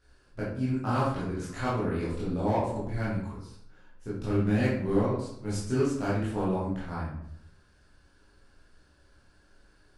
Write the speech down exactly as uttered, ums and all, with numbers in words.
But even after the discovery of the law of Copernicus, the Ptolemaic worlds were still studied for a long time.